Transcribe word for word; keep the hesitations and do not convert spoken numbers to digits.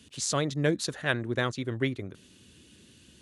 He signed notes of hand without even reading them.